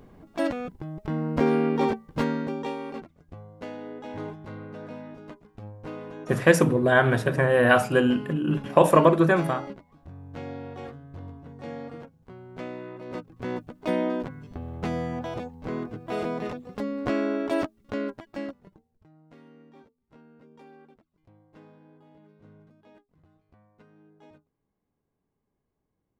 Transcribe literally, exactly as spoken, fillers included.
تتحسب والله يا عم، شايف إيه؟ اصل ال- الحفرة برضو تنفع.